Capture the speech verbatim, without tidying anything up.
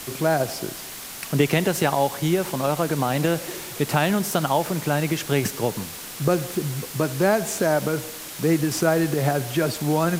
classes. Und ihr kennt das ja auch hier von eurer Gemeinde. Wir teilen uns dann auf in kleine Gesprächsgruppen. But, but that Sabbath, they decided to have just one